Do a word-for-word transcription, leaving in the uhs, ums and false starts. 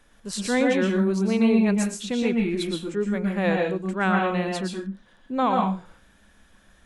The stranger, who was leaning against the chimney-piece with drooping head, looked round and answered, "No."